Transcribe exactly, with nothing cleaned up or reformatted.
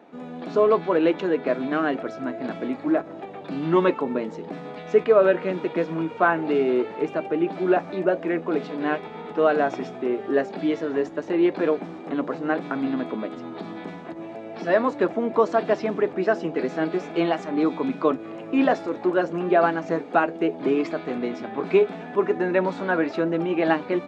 solo por el hecho de que arruinaron al personaje en la película, no me convence. Sé que va a haber gente que es muy fan de esta película y va a querer coleccionar todas las, este, las piezas de esta serie, pero en lo personal a mí no me convence. Sabemos que Funko saca siempre piezas interesantes en la San Diego Comic Con y las Tortugas Ninja van a ser parte de esta tendencia. ¿Por qué? Porque tendremos una versión de Miguel Ángel